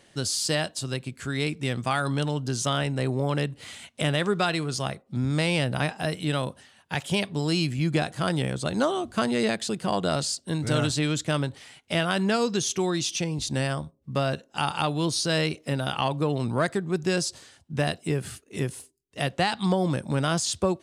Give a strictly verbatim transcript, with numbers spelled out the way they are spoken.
the set so they could create the environmental design they wanted. And everybody was like, man, I, I you know, I can't believe you got Kanye. I was like, no, no, Kanye actually called us and told yeah. us he was coming. And I know the story's changed now, but I, I will say, and I'll go on record with this, that if if at that moment when I spoke